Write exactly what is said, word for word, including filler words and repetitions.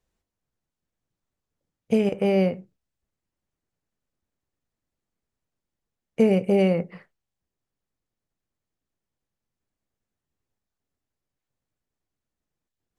ええ、ええ、ええ、